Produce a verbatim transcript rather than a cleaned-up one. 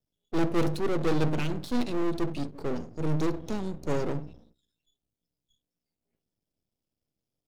L'apertura delle branchie è molto piccola, ridotta a un poro.